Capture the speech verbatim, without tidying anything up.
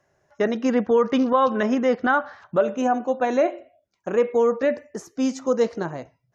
यानी कि reporting verb नहीं देखना, बल्कि हमको पहले रिपोर्टेड स्पीच को देखना है।